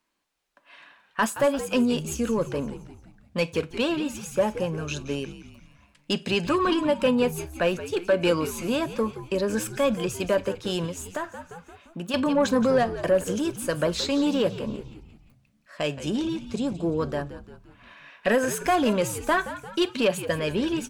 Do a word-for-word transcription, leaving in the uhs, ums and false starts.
Остались они сиротами, натерпелись всякой нужды и придумали, наконец, пойти по белу свету и разыскать для себя такие места, где бы можно было разлиться большими реками. Ходили три года, разыскали места и приостановились